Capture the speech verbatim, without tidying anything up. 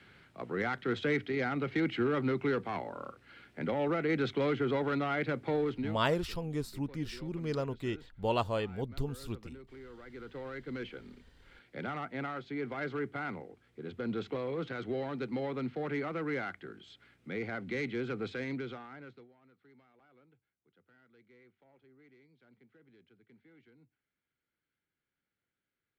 of reactor safety and the future of nuclear power. And already disclosures overnight have posed new মায়ের সঙ্গে শ্রুতির সুর মেলানোকে বলা হয় মধ্যম শ্রুতি। In an N R C advisory panel, it has been disclosed, has warned that more than forty other reactors may have gauges of the same design as the one at Three Mile Island, which apparently gave faulty readings and contributed to the confusion.